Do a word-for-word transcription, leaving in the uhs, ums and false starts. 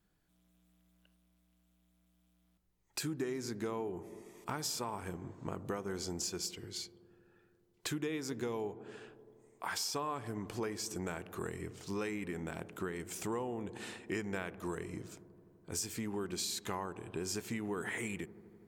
Two days ago, I saw him, my brothers and sisters. Two days ago, I saw him placed in that grave, laid in that grave, thrown in that grave, as if he were discarded, as if he were hated.